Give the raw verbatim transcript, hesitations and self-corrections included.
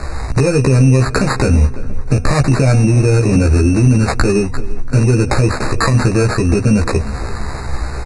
There again was Custon, a partisan leader in a voluminous code and with a taste for controversial divinity.